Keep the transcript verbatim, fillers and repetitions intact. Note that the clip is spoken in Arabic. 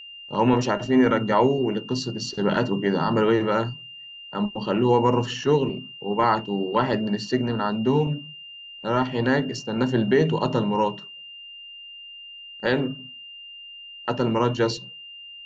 هما مش عارفين يرجعوه لقصة السباقات وكده. عملوا إيه بقى؟ قاموا خلوه هو بره في الشغل، وبعتوا واحد من السجن من عندهم راح هناك استناه في البيت وقتل مراته. حلو. قتل مرات جاسون.